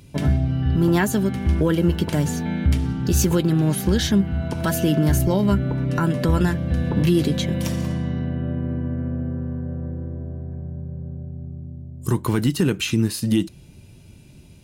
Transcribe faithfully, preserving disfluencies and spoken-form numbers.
Меня зовут Оля Микитась. И сегодня мы услышим последнее слово Антона Вирича. Руководитель общины свидетелей.